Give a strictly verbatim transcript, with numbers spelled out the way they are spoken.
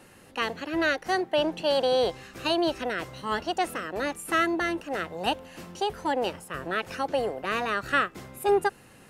การพัฒนาเครื่องปริ้น ทรี ดี ให้มีขนาดพอที่จะสามารถสร้างบ้านขนาดเล็กที่คนเนี่ยสามารถเข้าไปอยู่ได้แล้วค่ะซึ่ง